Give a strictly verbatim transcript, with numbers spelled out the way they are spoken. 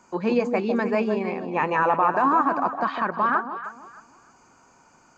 وهي سليمة زي يعني على بعضها هتقطعها أربعة